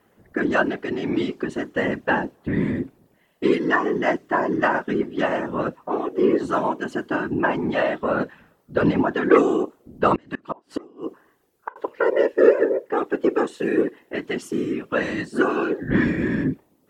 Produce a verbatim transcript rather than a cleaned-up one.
que Yannick Némi, que s'était battu. Il allait à la rivière en disant de cette manière: donnez-moi de l'eau dans mes deux grands seaux. A-t-on jamais vu qu'un petit bossu était si résolu?